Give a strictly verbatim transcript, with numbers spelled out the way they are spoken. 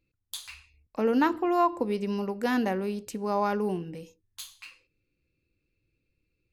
Olunaku lwokubiri mu Luganda luyitibwa Walumbe.